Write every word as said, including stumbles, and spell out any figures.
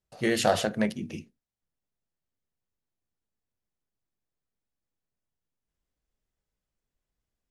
के शासक ने की थी।